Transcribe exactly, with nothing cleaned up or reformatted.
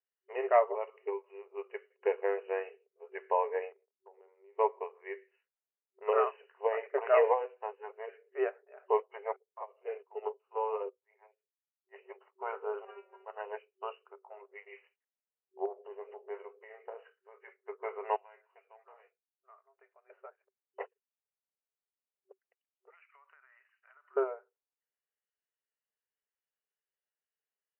Nem algum daqueles do tipo que arranjei, do tipo alguém no mesmo nível para ouvir, mas não, que vem para minha voz, estás a ver? Yeah, yeah. Ou, por exemplo, aprendo com uma pessoa, este tipo de coisas, de maneira as pessoas que, como diz, ou, por exemplo, o Pedro Pinto, acho que o tipo de coisa não vai correr tão bem. Não, não tem condições. Mas pronto, era isso. Era para...